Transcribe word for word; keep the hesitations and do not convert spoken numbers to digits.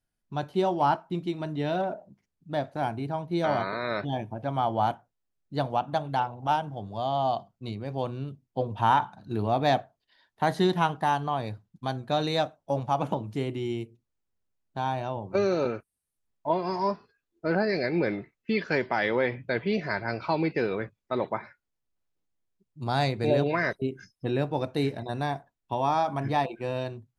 มาเที่ยววัดจริงๆมันเยอะแบบสถานที่ท่องเที่ยวอ่อ่ะใหาญ่เขาจะมาวัดอย่างวัดดังๆบ้านผมก็หนีไม่พ้นองค์พระหรือว่าแบบถ้าชื่อทางการหน่อยมันก็เรียกองค์พระปฐมเจดีย์ใช่ครับผมเอออ๋ออ๋ออ๋อเออถ้าอย่างนั้นเหมือนพี่เคยไปเว้ยแต่พี่หาทางเข้าไม่เจอเว้ยตลกปะไม่เป็นเรื่องงงมากปกติเป็นเรื่องปกติอันนั้นนะเพราะว่ามันใหญ่เกิน